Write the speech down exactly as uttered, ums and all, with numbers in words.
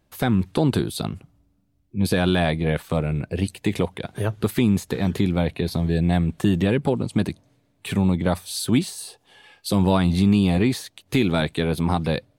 femton tusen, nu säger jag lägre för en riktig klocka, ja. Då finns det en tillverkare som vi har nämnt tidigare i podden som heter Chronograph Suisse, som var en generisk tillverkare som hade